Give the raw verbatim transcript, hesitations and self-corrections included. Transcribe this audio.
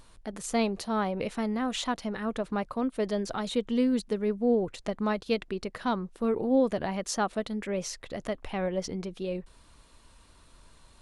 At the same time, if I now shut him out of my confidence, I should lose the reward that might yet be to come for all that I had suffered and risked at that perilous interview.